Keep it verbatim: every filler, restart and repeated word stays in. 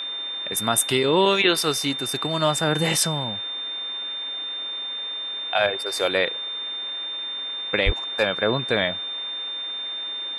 Es más que obvio, socito. ¿Usted cómo no va a saber de eso? A ver, socio, le... Pregúnteme, pregúnteme.